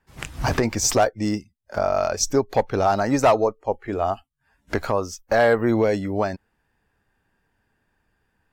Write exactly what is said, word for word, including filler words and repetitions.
I think it's slightly, uh, still popular. And I use that word popular because everywhere you went,